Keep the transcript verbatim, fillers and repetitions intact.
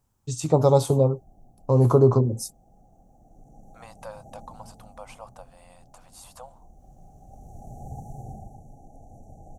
Logistique internationale en école de commerce. Mais t'as, t'as commencé ton bachelor, t'avais, t'avais dix-huit ans?